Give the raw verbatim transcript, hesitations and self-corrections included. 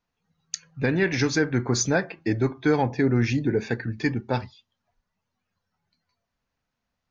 Daniel-Joseph de Cosnac est docteur en théologie de la faculté de Paris.